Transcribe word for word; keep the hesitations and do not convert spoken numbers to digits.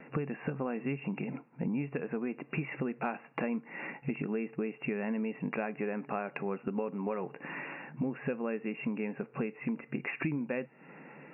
played a civilization game and used it as a way to peacefully pass the time as you laid waste to your enemies and dragged your empire towards the modern world. Most civilization games I've played seem to be extreme bed